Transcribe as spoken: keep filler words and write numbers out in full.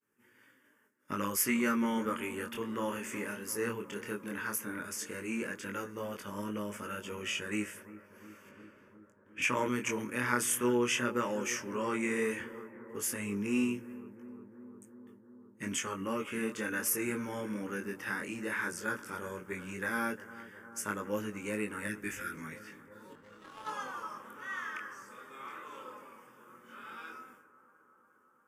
لا سیما بقیة الله فی ارضه حجت ابن الحسن العسکری عجل الله تعالی فرجه الشریف. شام جمعه هست و شب عاشورای حسینی. انشالله که جلسه ما مورد تایید حضرت قرار بگیرد، صلوات دیگر عنایت بفرمایید.